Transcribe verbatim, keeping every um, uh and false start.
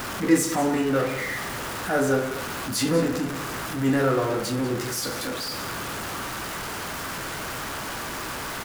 It is found in the as a genolithic mineral or genolithic structures.